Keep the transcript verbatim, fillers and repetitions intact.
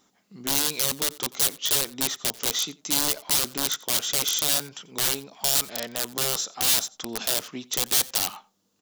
Being able to capture this complexity, all these conversations going on enables us to have richer data.